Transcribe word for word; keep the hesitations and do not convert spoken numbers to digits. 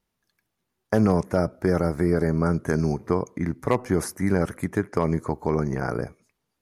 È nota per avere mantenuto il proprio stile architettonico coloniale.